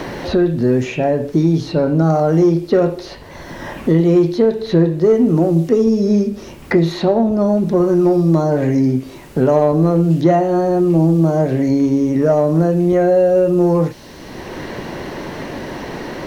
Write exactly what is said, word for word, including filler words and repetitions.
De châtissonnant les tiottes, les tiottes de mon pays, que son ombre mon mari, l'homme bien mon mari, l'homme mieux mon